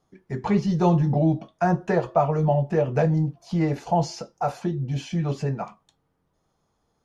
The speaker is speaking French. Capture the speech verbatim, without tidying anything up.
est président du groupe interparlementaire d'amitié France-Afrique du Sud au Sénat.